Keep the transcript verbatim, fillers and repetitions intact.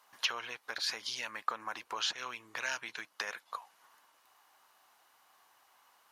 Chole perseguíame con mariposeo ingrávido y terco.